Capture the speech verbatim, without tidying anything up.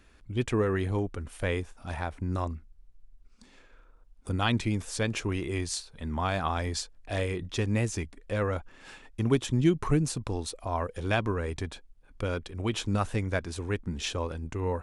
Literary hope and faith I have none. The nineteenth century is, in my eyes, a genesic era in which new principles are elaborated, but in which nothing that is written shall endure.